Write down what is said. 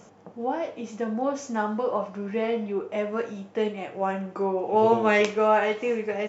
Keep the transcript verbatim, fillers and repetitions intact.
what is the most number of durian you ever eaten at one go oh-my-god I think we got